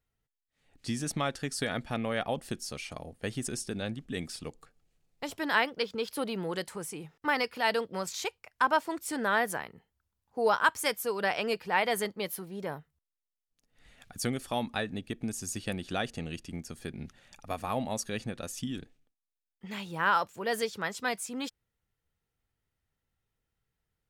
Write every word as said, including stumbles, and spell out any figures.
Dieses Mal trägst du ja ein paar neue Outfits zur Schau. Welches ist denn dein Lieblingslook? Ich bin eigentlich nicht so die Modetussi. Meine Kleidung muss schick, aber funktional sein. Hohe Absätze oder enge Kleider sind mir zuwider. Als junge Frau im alten Ägypten ist es sicher nicht leicht, den richtigen zu finden. Aber warum ausgerechnet Asil? Naja, obwohl er sich manchmal ziemlich